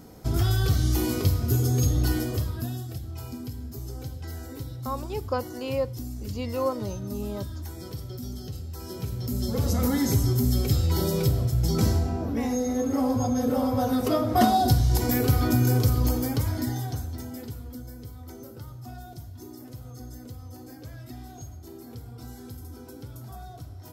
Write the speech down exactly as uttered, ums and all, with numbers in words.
А мне котлет зеленый нет.